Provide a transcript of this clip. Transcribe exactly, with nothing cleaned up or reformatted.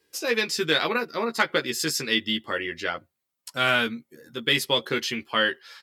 Let's dive into the, I want to, I want to talk about the assistant A D part of your job. Um, the baseball coaching part.